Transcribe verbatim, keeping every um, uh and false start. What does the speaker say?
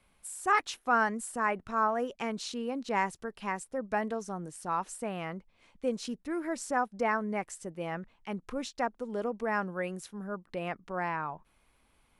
"Such fun," sighed Polly, and she and Jasper cast their bundles on the soft sand. Then she threw herself down next to them and pushed up the little brown rings from her damp brow.